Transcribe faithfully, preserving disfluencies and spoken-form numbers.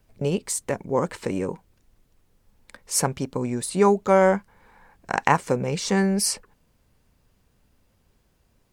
techniques that work for you. Some people use yoga, uh, affirmations.